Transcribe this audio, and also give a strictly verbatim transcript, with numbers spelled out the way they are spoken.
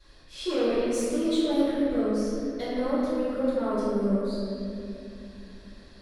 Sharing stage-like repose and not wrinkled mountain goes.